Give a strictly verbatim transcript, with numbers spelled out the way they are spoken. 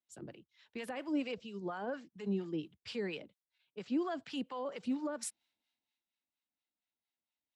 somebody, because I believe if you love, then you lead, period. If you love people, if you love